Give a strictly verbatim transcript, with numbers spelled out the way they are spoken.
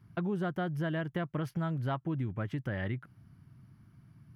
लागू जातात जाल्यार त्या प्रस्नांक जापो दिवपाची तयारी